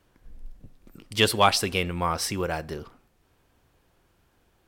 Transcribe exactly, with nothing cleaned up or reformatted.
just watch the game tomorrow. See what I do.